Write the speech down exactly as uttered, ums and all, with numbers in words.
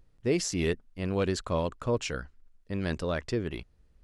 They see it in what is called culture, in mental activity.